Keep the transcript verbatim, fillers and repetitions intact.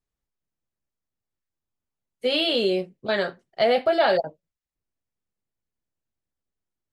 Sí, bueno, eh, después lo hablo.